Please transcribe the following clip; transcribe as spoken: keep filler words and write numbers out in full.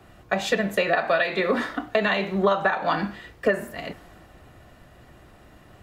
I shouldn't say that, but I do. And I love that one because